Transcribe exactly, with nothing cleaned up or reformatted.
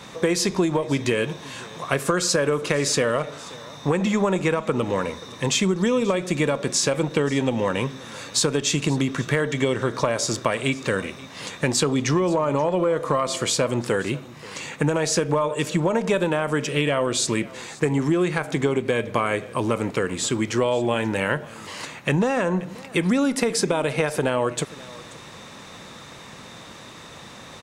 Basically what we did, I first said, okay, Sarah, when do you want to get up in the morning? And she would really like to get up at seven thirty in the morning so that she can be prepared to go to her classes by eight thirty. And so we drew a line all the way across for seven thirty. And then I said, well, if you want to get an average eight hours sleep, then you really have to go to bed by eleven thirty. So we draw a line there. And then it really takes about a half an hour to